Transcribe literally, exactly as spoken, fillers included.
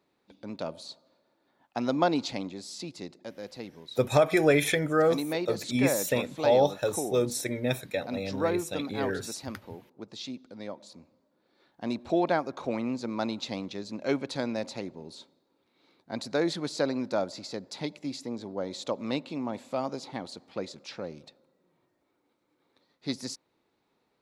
and doves, and the money changers seated at their tables. The population growth of East Saint Paul has slowed significantly in recent years. And drove them out of the temple with the sheep and the oxen. And he poured out the coins and money changers and overturned their tables. And to those who were selling the doves, he said, "Take these things away. Stop making my Father's house a place of trade." His